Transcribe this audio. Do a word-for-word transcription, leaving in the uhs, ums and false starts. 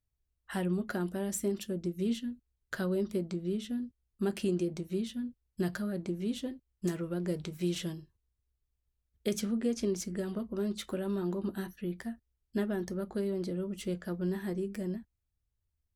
harimu Kampala Central Division, Kawempe Division, Makindye Division, Nakawa Division na Rubaga Division. Ekibuga eki nikigambwa kuba nikikora amangu omu Africa n'abantu bakweyongyera obucweka buna ahari igana